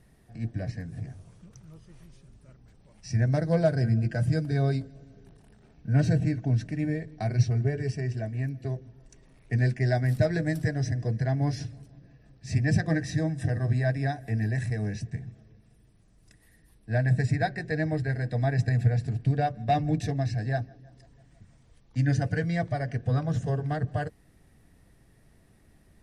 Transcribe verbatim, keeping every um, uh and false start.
y Plasencia. Sin embargo, la reivindicación de hoy no se circunscribe a resolver ese aislamiento en el que lamentablemente nos encontramos sin esa conexión ferroviaria en el eje oeste. La necesidad que tenemos de retomar esta infraestructura va mucho más allá y nos apremia para que podamos formar parte